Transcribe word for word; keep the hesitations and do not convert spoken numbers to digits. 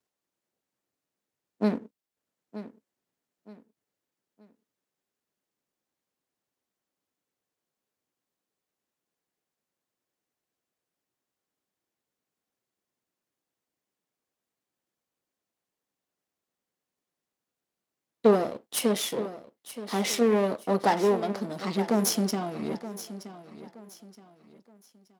嗯，嗯，嗯，嗯。对，确实，还是我感觉我们可能还是更倾向于